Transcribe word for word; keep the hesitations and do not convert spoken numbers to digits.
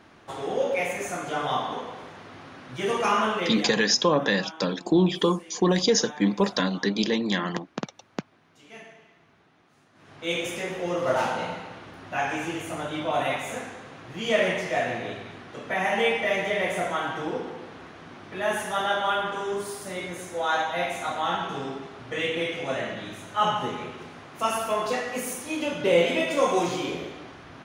Finché restò aperta al culto, fu la chiesa più importante di Legnano. First function इसकी जो derivative वो ये है